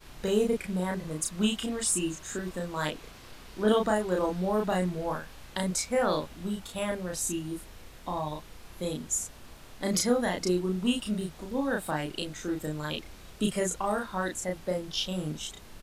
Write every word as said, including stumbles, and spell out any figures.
obey the commandments, we can receive truth and light, little by little, more by more, until we can receive all things. Until that day when we can be glorified in truth and light, because our hearts have been changed